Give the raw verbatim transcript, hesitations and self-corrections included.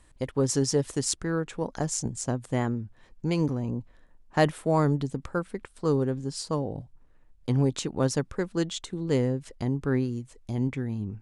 It was as if the spiritual essence of them, mingling, had formed the perfect fluid of the soul, in which it was a privilege to live and breathe and dream.